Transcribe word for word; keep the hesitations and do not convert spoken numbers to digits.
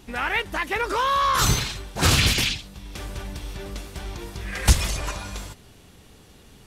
なれタケノコ。